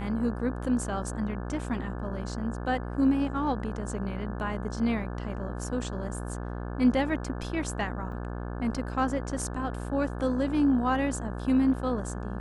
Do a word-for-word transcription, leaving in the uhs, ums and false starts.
and who group themselves under different appellations, but who may all be designated by the generic title of socialists, endeavored to pierce that rock and to cause it to spout forth the living waters of human felicity.